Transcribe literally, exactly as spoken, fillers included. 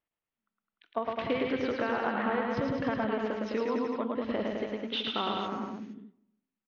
Oft fehlt es sogar an Heizung, Kanalisation und befestigten Straßen.